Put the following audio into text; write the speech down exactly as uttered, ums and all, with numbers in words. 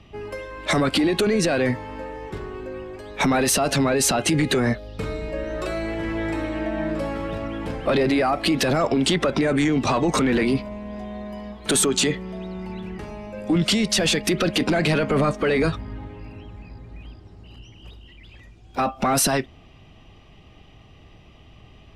हम अकेले तो नहीं जा रहे, हमारे साथ हमारे साथी भी तो हैं। और यदि आपकी तरह उनकी पत्नियां भी यूं भावुक होने लगी तो सोचिए उनकी इच्छा शक्ति पर कितना गहरा प्रभाव पड़ेगा। आप मां साहिब